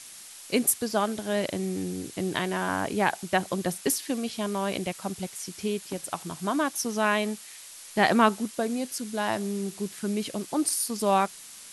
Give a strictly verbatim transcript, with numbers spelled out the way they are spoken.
Insbesondere in in einer ja, da und das ist für mich ja neu, in der Komplexität, jetzt auch noch Mama zu sein, da immer gut bei mir zu bleiben, gut für mich und uns zu sorgen.